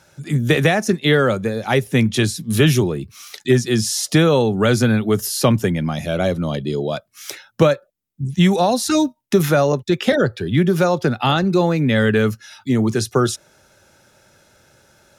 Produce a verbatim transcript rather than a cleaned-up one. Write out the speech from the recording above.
th- that's an era that I think just visually is is still resonant with something in my head. I have no idea what. But you also developed a character. You developed an ongoing narrative, you know, with this person.